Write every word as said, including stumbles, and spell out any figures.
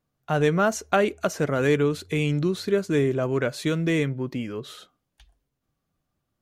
Además hay aserraderos e industrias de elaboración de embutidos.